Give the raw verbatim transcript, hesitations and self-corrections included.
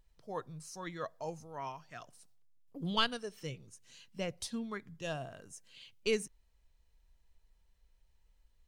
important for your overall health. One of the things that turmeric does is